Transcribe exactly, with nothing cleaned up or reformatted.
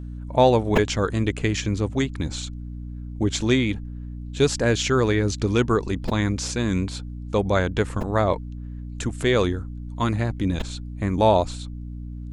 all of which are indications of weakness, which lead, just as surely as deliberately planned sins, though by a different route, to failure, unhappiness, and loss.